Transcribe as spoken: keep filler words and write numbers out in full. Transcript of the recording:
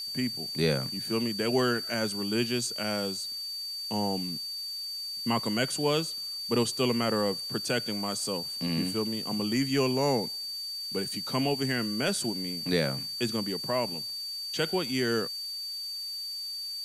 people. Yeah. You feel me? They weren't as religious as um, Malcolm X was, but it was still a matter of protecting myself. Mm-hmm. You feel me? I'm going to leave you alone. But if you come over here and mess with me, yeah, it's going to be a problem. Check what year